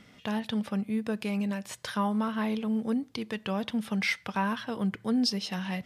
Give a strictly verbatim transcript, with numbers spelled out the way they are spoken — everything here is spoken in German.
Gestaltung von Übergängen als Traumaheilung und die Bedeutung von Sprache und Unsicherheit